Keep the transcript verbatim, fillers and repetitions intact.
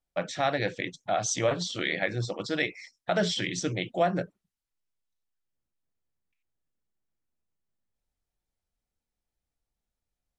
呃擦那个肥啊、洗完水还是什么之类，它的水是没关的。